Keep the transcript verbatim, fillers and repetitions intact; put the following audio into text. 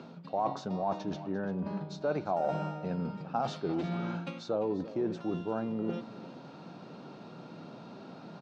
clocks and watches during study hall in high school. So the kids would bring